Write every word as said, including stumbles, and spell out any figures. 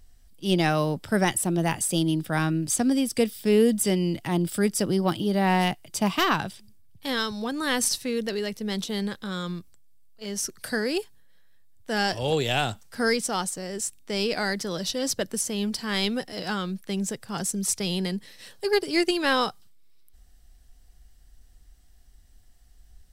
you know, prevent some of that staining from some of these good foods and, and fruits that we want you to, to have. Um, one last food that we like to mention um, is curry. The oh, yeah. curry sauces, they are delicious, but at the same time, um, things that cause some stain. And like you're thinking about